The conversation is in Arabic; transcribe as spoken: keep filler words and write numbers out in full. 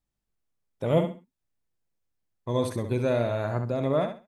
تمام. خلاص لو كده هبدأ انا بقى.